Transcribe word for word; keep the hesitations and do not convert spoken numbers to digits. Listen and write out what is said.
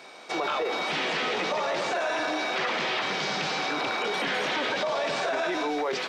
Like this. People always